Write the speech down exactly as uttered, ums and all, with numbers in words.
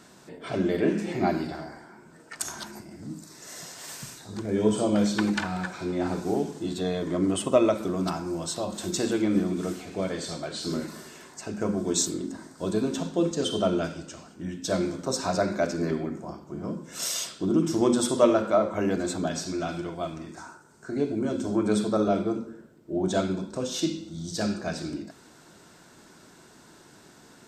할례를 행하니라. 우리가 여호수아 말씀을 다 강의하고 이제 몇몇 소단락들로 나누어서 전체적인 내용들을 개괄해서 말씀을 살펴보고 있습니다. 어제는 첫 번째 소단락이죠. 일 장부터 사 장까지 내용을 보았고요. 오늘은 두 번째 소단락과 관련해서 말씀을 나누려고 합니다. 크게 보면 두 번째 소단락은 오 장부터 십이 장까지입니다.